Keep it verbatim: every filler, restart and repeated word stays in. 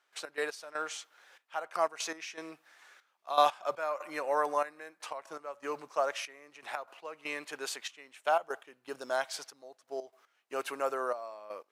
percent data centers, had a conversation uh, about you know, our alignment, talked to them about the Open Cloud Exchange and how plugging into this Exchange fabric could give them access to multiple, you know, to another uh,